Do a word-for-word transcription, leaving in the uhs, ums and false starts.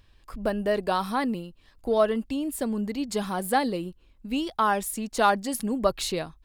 ਪ੍ਰਮੁੱਖ ਬੰਦਰਗਾਹਾਂ ਨੇ ਕੁਆਰੰਟੀਨ ਸਮੁੰਦਰੀ ਜਹਾਜ਼ਾਂ ਲਈ ਵੀਆਰਸੀ ਚਾਰਜਜ਼ ਨੂੰ ਬਖਸ਼ਿਆ